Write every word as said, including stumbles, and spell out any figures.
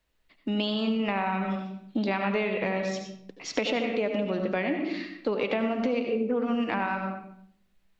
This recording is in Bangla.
মেইন যে আমাদের স্পেশালিটি আপনি বলতে পারেন। তো এটার মধ্যে এই ধরুন